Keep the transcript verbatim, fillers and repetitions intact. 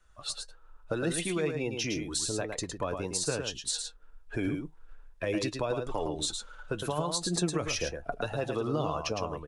A Lithuanian Jew was selected by the insurgents, who, aided by the Poles, advanced into Russia at the head of a large army.